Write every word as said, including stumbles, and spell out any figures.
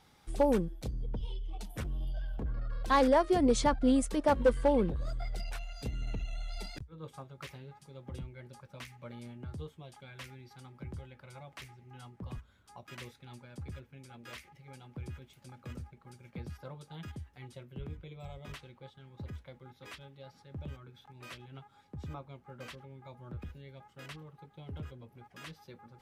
Phone. I love you Nisha, please pick up the phone. दोस्तों आप कैसे हैं? तो बढ़िया होंगे, तो कैसा बढ़िया है ना दोस्त। आज का आई लव यू निशा नाम कंट्रोल लेकर अगर आपके नाम का, आपके दोस्त के नाम का, आपके गर्लफ्रेंड के नाम का, किसी के नाम का रिक्वेस्ट तो मैं कमेंट में कमेंट करके जरूर बताएं। एंड चैनल पे जो भी पहली बार आ रहा है उनसे रिक्वेस्ट है वो सब्सक्राइब कर सब्सक्राइब या से बेल नोटिफिकेशन कर लेना, जिसमें आपका अपलोड अपलोड का नोटिफिकेशन आप कर सकते हो, एंटर कर अपने फोन में सेव कर सकते हो।